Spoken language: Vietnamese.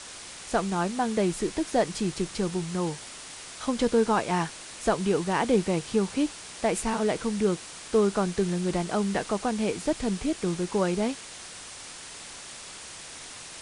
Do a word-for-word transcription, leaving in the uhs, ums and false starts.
Giọng nói mang đầy sự tức giận chỉ trực chờ bùng nổ. Không cho tôi gọi à? Giọng điệu gã đầy vẻ khiêu khích. Tại sao lại không được? Tôi còn từng là người đàn ông đã có quan hệ rất thân thiết đối với cô ấy đấy.